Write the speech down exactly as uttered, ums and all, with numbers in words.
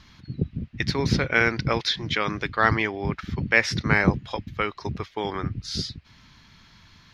It also earned Elton John the Grammy Award for Best Male Pop Vocal Performance.